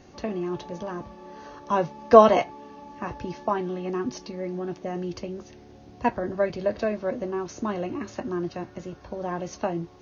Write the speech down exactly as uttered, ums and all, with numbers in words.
Tony out of his lab. "I've got it," Happy finally announced during one of their meetings. Pepper and Rhodey looked over at the now smiling asset manager as he pulled out his phone.